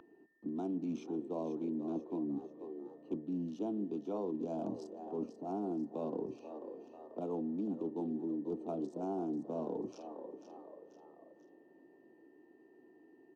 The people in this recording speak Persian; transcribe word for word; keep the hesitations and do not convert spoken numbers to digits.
مندیش و زاری نکن که بیژن به جای است خرسند باش، بر امید گم بوده فرزند باش.